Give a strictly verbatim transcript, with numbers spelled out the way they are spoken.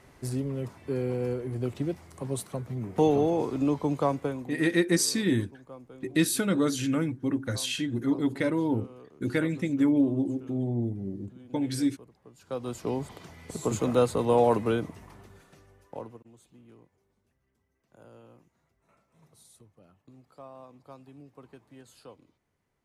Sim videoclipe após Campengu. Pô, no com Campengu. Esse, esse seu negócio de não impor o castigo, eu, eu quero, eu quero entender o, o, o como dizer. Super.